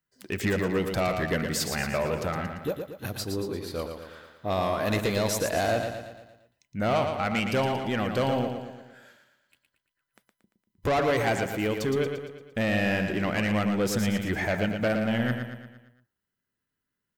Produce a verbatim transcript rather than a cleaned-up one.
if you have a rooftop, you're going to be slammed all the time. Yep, absolutely. So, uh, anything else to add? No, I mean, don't, you know, don't, Broadway has a feel to it, and, you know, anyone listening, if you haven't been there,